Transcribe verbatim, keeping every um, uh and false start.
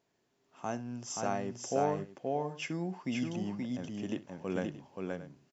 Han Sai Por Choo Hwee Lim and Philip Hoalim